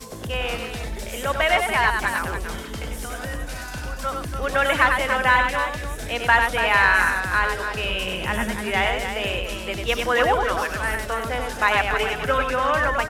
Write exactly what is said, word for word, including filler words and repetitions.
que los bebés se adaptan a uno. Entonces, uno, uno les hace el horario en base a, a, lo que, a las necesidades de, de tiempo de uno, ¿verdad? Entonces, vaya, por ejemplo, yo los